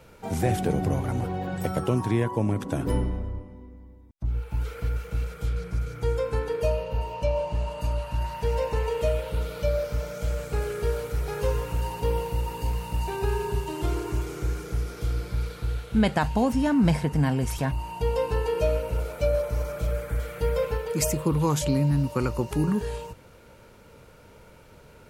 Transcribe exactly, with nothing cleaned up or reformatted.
Δεύτερο πρόγραμμα εκατόν τρία κόμμα επτά. Με τα πόδια μέχρι την αλήθεια. Η στιχουργός Λίνα Νικολακοπούλου